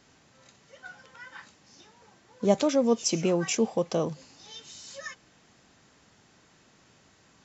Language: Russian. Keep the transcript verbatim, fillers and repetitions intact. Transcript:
я тоже вот тебе учу hotel